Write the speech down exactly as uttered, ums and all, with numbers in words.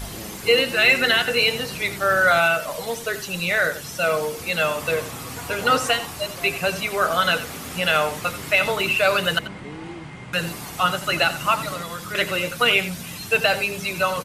It is. I've been out of the industry for uh, almost thirteen years, so you know there, there's no sense that because you were on a you know a family show in the nineties, and honestly that popular or critically acclaimed, that that means you don't